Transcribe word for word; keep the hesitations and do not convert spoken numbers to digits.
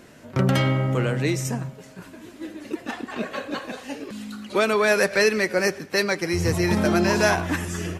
Por la risa. Bueno, voy a despedirme con este tema que dice así de esta manera.